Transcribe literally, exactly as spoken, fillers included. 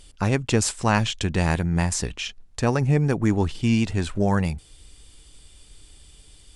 I have just flashed to Dad a message, telling him that we will heed his warning.